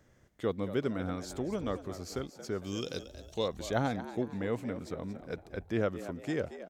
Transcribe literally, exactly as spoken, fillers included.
gjort noget ved det, men han har stolet nok på sig selv til at vide, at prøv at, hvis jeg har en god mavefornemmelse om, at, at det her vil fungere,